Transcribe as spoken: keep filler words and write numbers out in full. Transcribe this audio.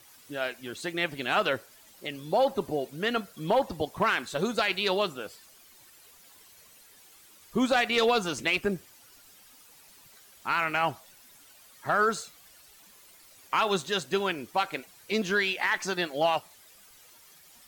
uh, your significant other in multiple minim- multiple crimes. So whose idea was this? Whose idea was this, Nathan? I don't know. Hers? I was just doing fucking injury accident law.